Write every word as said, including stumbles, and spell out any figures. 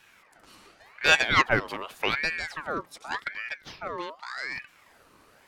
Finding this room's